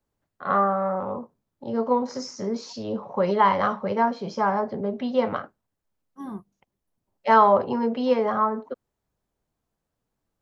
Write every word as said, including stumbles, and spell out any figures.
啊、一个公司实习回来，然后回到学校要准备毕业嘛，嗯要因为毕业然后